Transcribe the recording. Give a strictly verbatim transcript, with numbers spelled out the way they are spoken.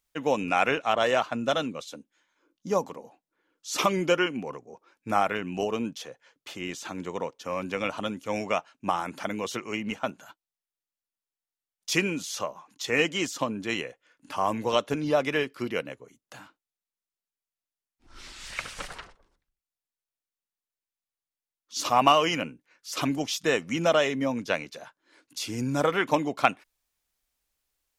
알고 나를 알아야 한다는 것은 역으로 상대를 모르고 나를 모른 채 피상적으로 전쟁을 하는 경우가 많다는 것을 의미한다. 진서 제기 선제에 다음과 같은 이야기를 그려내고 있다. 사마의는 삼국시대 위나라의 명장이자 진나라를 건국한